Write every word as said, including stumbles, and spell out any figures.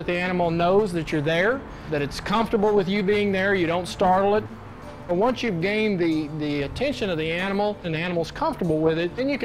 The animal knows that you're there, that it's comfortable with you being there, you don't startle it. Once you've gained the, the attention of the animal and the animal's comfortable with it, then you can